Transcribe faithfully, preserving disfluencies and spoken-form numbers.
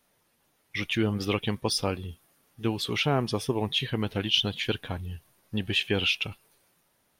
"Rzuciłem wzrokiem po sali, gdy usłyszałem za sobą ciche metaliczne ćwierkanie, niby świerszcze."